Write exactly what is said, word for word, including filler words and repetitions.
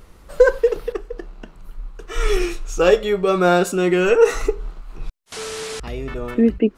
Psych, you bum ass nigga. How you doing?